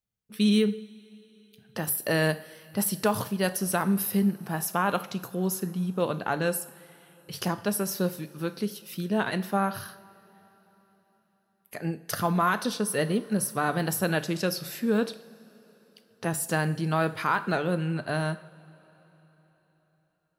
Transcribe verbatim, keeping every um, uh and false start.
wie, dass, äh, dass sie doch wieder zusammenfinden, weil es war doch die große Liebe und alles. Ich glaube, dass das für wirklich viele einfach ein traumatisches Erlebnis war, wenn das dann natürlich dazu führt, dass dann die neue Partnerin äh,